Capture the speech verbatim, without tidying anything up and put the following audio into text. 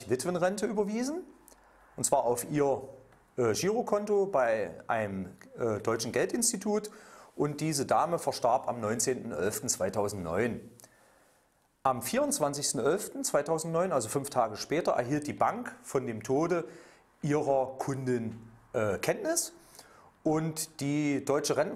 Witwenrente überwiesen, und zwar auf ihr äh, Girokonto bei einem äh, deutschen Geldinstitut, und diese Dame verstarb am neunzehnten elften zweitausendneun. Am vierundzwanzigsten elften zweitausendneun, also fünf Tage später, erhielt die Bank von dem Tode ihrer Kundin äh, Kenntnis, und die Deutsche Renten